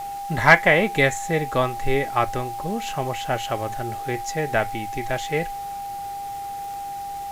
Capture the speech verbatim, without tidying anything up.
ঢাকায় গ্যাসের গন্ধে আতঙ্ক, সমস্যার সমাধান হয়েছে দাবি তিতাসের।